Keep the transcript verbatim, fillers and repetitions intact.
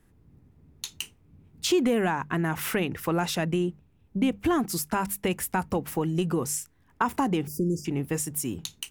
Chidera and her friend Folashade dey plan to start tech startup for Lagos after dem finish university.